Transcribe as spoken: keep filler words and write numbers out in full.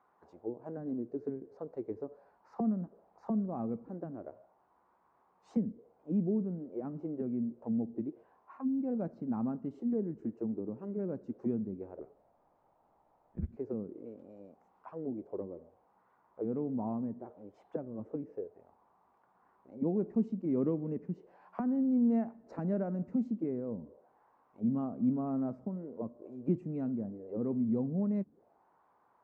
가지고 하나님의 뜻을 선택해서 선은, 선과 악을 판단하라. 신, 이 모든 양심적인 덕목들이 한결같이 남한테 신뢰를 줄 정도로 한결같이 구현되게 하라. 이렇게 해서 이 항목이 돌아가는 거예요. 그러니까 여러분 마음에 딱 십자가가 서 있어야 돼요. 요게 표식이에요. 여러분의 표식. 하느님의 자녀라는 표식이에요. 이마, 이마나 손, 이게 중요한 게 아니라 여러분 영혼의